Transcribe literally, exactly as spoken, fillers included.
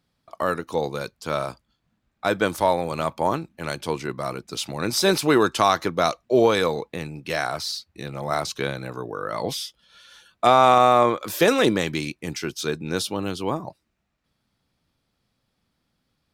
article that uh, I've been following up on, and I told you about it this morning. Since we were talking about oil and gas in Alaska and everywhere else, uh, Finley may be interested in this one as well.